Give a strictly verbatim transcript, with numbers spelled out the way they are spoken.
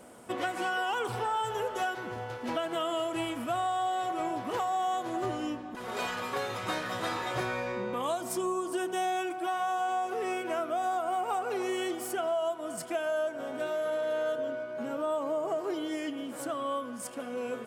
غزل خواندم قناری وار و گام با سوز دل گاهی نوایی ساز کردم نوایی ساز کردم